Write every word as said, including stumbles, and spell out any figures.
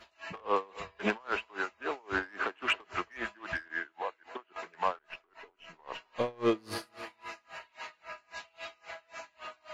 э, понимаю, что я делаю, и хочу, чтобы другие люди в Латвии тоже понимали, что это очень важно.